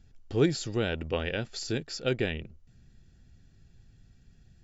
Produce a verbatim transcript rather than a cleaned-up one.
Place red by f six again.